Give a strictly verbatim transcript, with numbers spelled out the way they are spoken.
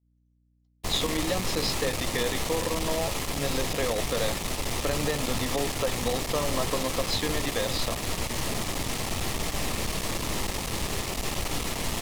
Somiglianze estetiche ricorrono nelle tre opere, prendendo di volta in volta una connotazione diversa.